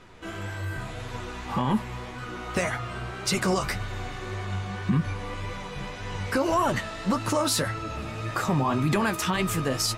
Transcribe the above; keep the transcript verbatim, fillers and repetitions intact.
Huh? There. Take a look. Hmm? Go on. Look closer. Come on, we don't have time for this.